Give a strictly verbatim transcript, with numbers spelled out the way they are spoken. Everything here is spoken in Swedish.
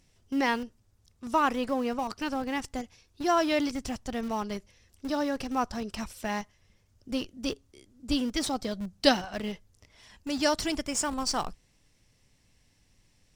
Men varje gång jag vaknar dagen efter, ja, jag är lite tröttare än vanligt. Ja, jag kan bara ta en kaffe. Det, det, det är inte så att jag dör. Men jag tror inte att det är samma sak.